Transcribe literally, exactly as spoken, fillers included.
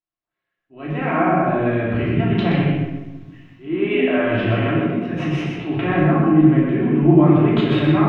pour aider à euh, prévenir les caries. Et euh, j'ai regardé les statistiques. Au Canada, en deux mille vingt-deux, au Nouveau-Brunswick, il y a seulement